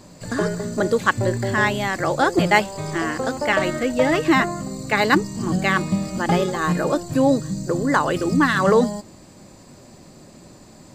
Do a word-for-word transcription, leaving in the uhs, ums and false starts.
À, mình thu hoạch được hai rổ ớt này đây, à, ớt cay thế giới ha, cay lắm, màu cam. Và đây là rổ ớt chuông, đủ loại đủ màu luôn.